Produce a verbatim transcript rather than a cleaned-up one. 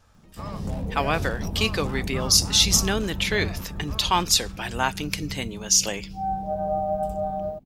However, Kiko reveals she's known the truth and taunts her by laughing continuously.